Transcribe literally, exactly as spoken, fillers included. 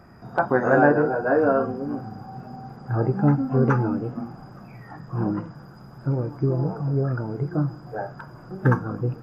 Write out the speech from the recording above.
Tắt quẹt lên đây đi. Để ngồi đi con, vô đây ngồi đi. Ngồi. Ở ngoài kia mấy con vô ngồi đi con. Vô ngồi đi.